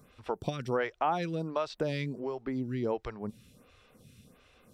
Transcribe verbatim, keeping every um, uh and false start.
for Padre Island Mustang will be reopened when